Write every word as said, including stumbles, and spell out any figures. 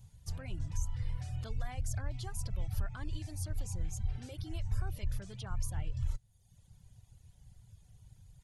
springs. The legs are adjustable for uneven surfaces, making it perfect for the job site.